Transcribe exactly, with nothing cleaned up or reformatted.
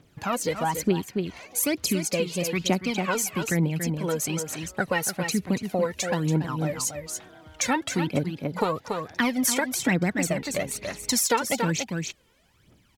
Positive last week, said Tuesday he has rejected House Speaker Nancy Pelosi's request for two point four trillion dollars. Trump tweeted, quote, "I have instructed my representatives to stop negotiating